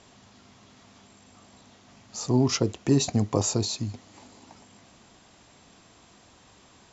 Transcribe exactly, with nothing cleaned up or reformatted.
слушать песню пососи